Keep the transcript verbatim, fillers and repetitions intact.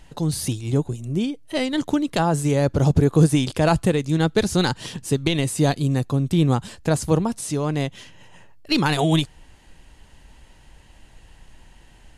Consiglio quindi, e in alcuni casi è proprio così, il carattere di una persona, sebbene sia in continua trasformazione, rimane unico.